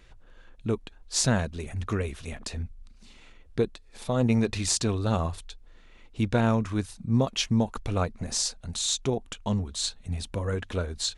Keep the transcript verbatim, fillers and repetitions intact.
looked sadly and gravely at him, but finding that he still laughed, he bowed with much mock politeness and stalked onwards in his borrowed clothes.